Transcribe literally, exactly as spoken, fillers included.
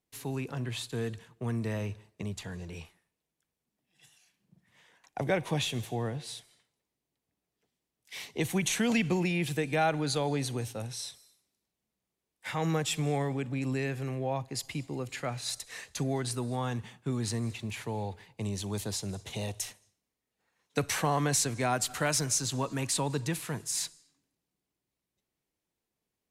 fully understood one day in eternity. I've got a question for us. If we truly believed that God was always with us, how much more would we live and walk as people of trust towards the one who is in control and he's with us in the pit? The promise of God's presence is what makes all the difference.